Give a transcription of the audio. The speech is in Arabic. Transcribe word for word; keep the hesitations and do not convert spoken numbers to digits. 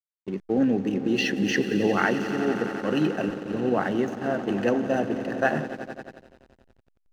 تليفون وبي بيش بيشوف اللي هو عايزه بالطريقة اللي هو عايزها، بالجودة، بالكفاءة.